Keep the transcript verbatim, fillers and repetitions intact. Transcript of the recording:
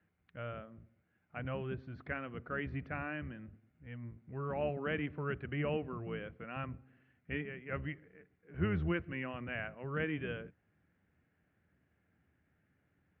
Uh, I know this is kind of a crazy time, and, and we're all ready for it to be over with. And I'm, who's with me on that? All ready to